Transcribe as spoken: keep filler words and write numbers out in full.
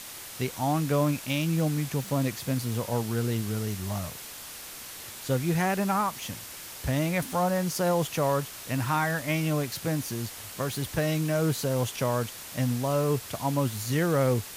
the ongoing annual mutual fund expenses are really, really low. So if you had an option, paying a front-end sales charge and higher annual expenses versus paying no sales charge and low to almost zero